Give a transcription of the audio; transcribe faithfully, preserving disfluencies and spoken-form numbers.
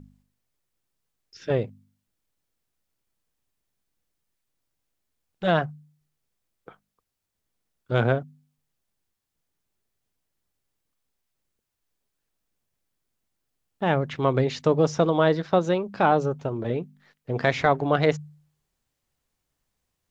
Sei. Ah, aham. É, ultimamente estou gostando mais de fazer em casa também. Tem que achar alguma receita.